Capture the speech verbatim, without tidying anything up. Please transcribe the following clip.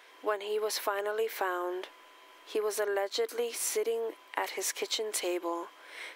When he was finally found, he was allegedly sitting at his kitchen table,